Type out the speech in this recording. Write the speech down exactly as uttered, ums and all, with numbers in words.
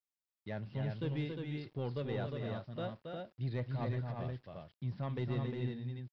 Yani sonuçta yani bir, bir sporda veya sanatta bir rekabet var. var. İnsan bedeninin